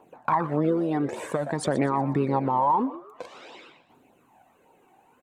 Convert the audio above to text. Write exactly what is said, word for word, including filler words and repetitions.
I really am focused right now on being a mom.